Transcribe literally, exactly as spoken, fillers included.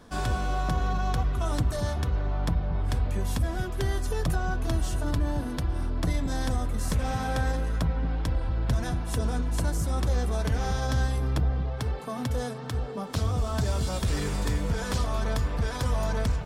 Più semplicità che Chanel, dimmelo chi sei. Non è solo il sesso che vorrei con te, ma provare a capirti per ore, per ore.